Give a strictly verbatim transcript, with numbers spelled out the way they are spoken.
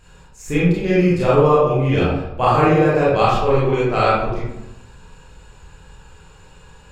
সেন্টিনেলি জারোয়া ওঙ্গিরা পাহাড়ি এলাকায় বাস করে বলে তারা ক্ষতি